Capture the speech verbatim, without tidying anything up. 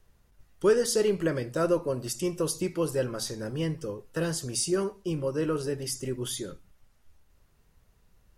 Puede ser implementado con distintos tipos de almacenamiento, transmisión y modelos de distribución.